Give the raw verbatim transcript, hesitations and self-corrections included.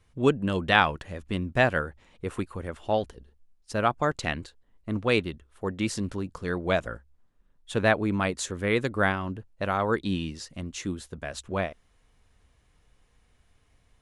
Would no doubt have been better if we could have halted, set up our tent, and waited for decently clear weather, so that we might survey the ground at our ease and choose the best way.